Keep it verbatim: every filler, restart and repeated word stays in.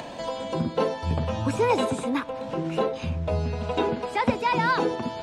我现在就去寻他。小姐加油！